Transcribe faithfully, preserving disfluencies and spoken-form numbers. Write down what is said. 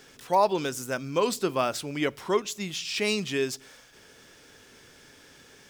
The problem is, is that most of us, when we approach these changes,